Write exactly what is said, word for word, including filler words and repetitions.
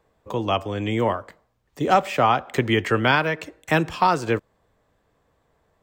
local level in New York. The upshot could be a dramatic and positive